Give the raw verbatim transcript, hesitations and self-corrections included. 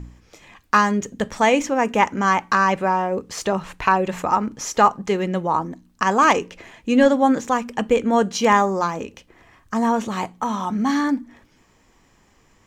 And the place where I get my eyebrow stuff powder from, stopped doing the one I like. You know, the one that's like a bit more gel-like. And I was like, oh man,